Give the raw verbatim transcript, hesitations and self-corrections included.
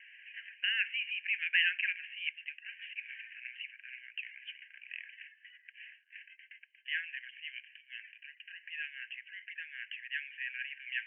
Ah, sì, sì, prima, beh, anche la passiva, oddio, pure la passiva fa danno, sì, fa danno magico, non sono cattivi. Diandri passiva tutto quanto, troppi, troppi damaggi, troppi damaggi, vediamo se la ridomiamo.